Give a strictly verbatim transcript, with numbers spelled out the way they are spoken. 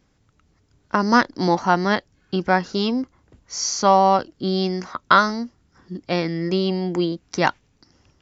Ahmad Mohamed Ibrahim, Saw Ean Ang and Lim Wee Kiak